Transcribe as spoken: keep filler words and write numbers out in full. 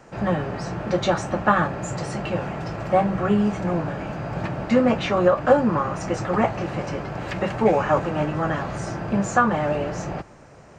Nose and adjust the bands to secure it. Then breathe normally. Do make sure your own mask is correctly fitted before helping anyone else. In some areas,